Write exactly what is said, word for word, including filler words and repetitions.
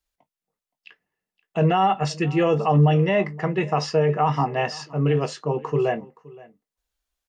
Yna astudiodd Almaeneg, Cymdeithaseg a Hanes ym Mhrifysgol Cwlen.